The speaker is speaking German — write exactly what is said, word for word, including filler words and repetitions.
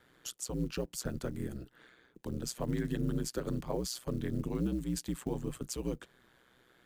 zum Jobcenter gehen. Bundesfamilienministerin Paus von den Grünen wies die Vorwürfe zurück.